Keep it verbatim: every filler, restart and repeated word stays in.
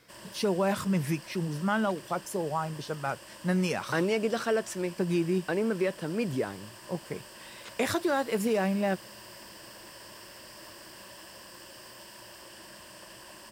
שאורח מביא כשהוא מוזמן לארוחת צהריים בשבת, נניח. אני אגיד לך על עצמי. תגידי. אני מביאה תמיד יין. אוקיי. איך את יודעת איזה יין לה...